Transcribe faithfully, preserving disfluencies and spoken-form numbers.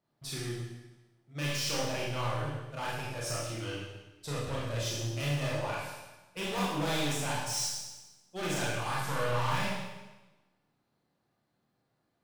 to make sure they know that I think they're subhuman to the point that they should end their life. In what way is that? What is that, an eye for an eye?